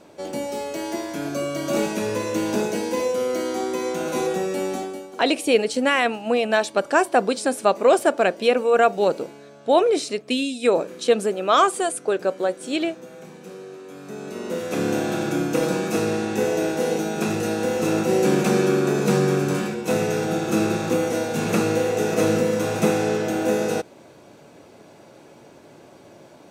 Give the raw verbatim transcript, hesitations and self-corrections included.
Алексей, начинаем мы наш подкаст обычно с вопроса про первую работу. Помнишь ли ты ее? Чем занимался? Сколько платили?